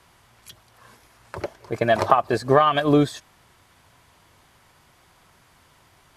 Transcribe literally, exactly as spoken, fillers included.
We can then pop this grommet loose